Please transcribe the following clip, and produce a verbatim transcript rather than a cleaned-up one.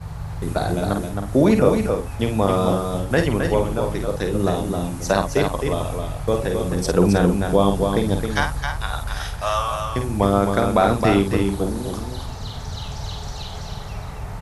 hiện tại là năm năm cuối rồi, nhưng mà nếu như mình qua bên đó thì có thể là là sẽ học tiếp hoặc là có thể là mình sẽ đụng nào qua qua cái ngành khác. Nhưng mà căn bản thì thì cũng